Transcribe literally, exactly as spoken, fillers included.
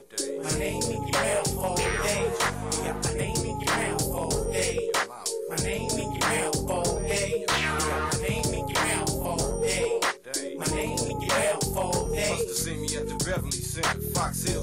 My name in your mouth all day. You got my name in your mouth all day. My name in your mouth all day. You got my name in your mouth all day. My name in your mouth all day. Must have seen me at the Beverly Center, Fox Hill.